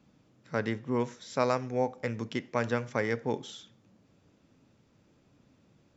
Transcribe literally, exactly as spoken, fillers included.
Cardiff Grove Salam Walk and Bukit Panjang Fire Post